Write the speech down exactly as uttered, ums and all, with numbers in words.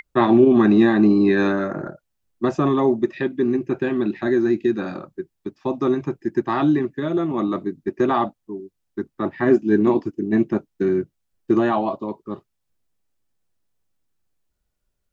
عموما يعني آه، مثلا لو بتحب ان انت تعمل حاجة زي كده، بت- بتفضل انت تت- تتعلم فعلا، ولا بت- بتلعب وتنحاز لنقطة ان انت ت- تضيع وقت اكتر؟